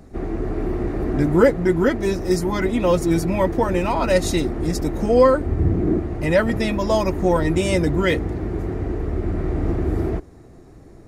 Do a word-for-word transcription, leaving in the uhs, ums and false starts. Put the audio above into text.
The grip, the grip is, is what, you know, it's, it's more important than all that shit. It's the core and everything below the core, and then the grip.